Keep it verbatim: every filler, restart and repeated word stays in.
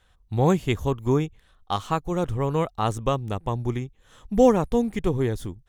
মই শেষত গৈ আশা কৰা ধৰণৰ আচবাব নাপাম বুলি বৰ আতংকিত হৈ আছোঁ।